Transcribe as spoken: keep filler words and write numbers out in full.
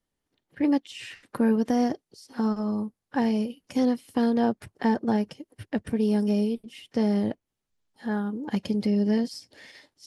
pretty much grew with it. So I kind of found out at like a pretty young age that um, I can do this.